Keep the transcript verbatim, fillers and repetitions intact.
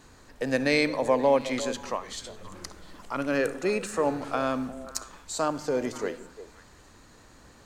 In the name of our Lord Jesus Christ. And I'm going to read from um, Psalm thirty-three.